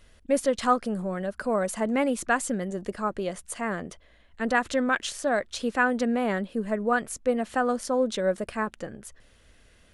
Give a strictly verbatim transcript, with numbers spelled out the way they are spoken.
Mister Tulkinghorn, of course, had many specimens of the copyist's hand, and after much search he found a man who had once been a fellow soldier of the captain's.